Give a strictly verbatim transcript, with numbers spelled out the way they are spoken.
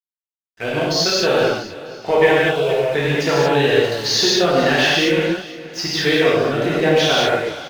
L'annonce s'autorise. Provenant de la localité anglaise de Sutton-in-Ashfield, située dans le Nottinghamshire.